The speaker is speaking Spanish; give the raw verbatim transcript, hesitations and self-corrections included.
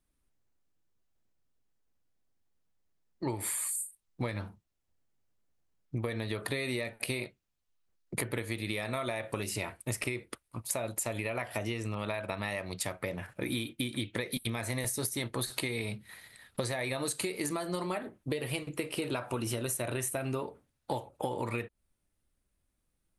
Uf, bueno, bueno, yo creería que, que preferiría no la de policía. Es que sal- salir a la calle es no, la verdad me daría mucha pena. Y, y, y, pre- y más en estos tiempos que, o sea, digamos que es más normal ver gente que la policía lo está arrestando o, o